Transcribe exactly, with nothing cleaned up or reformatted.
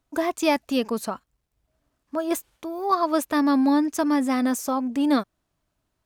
गाँ च्यातिएको छ। म यस्तो अवस्थामा मञ्चमा जान सक्दिनँ।